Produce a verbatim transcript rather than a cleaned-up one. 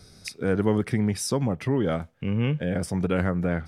Det var väl kring midsommar tror jag. Mm-hmm. eh, som det där hände.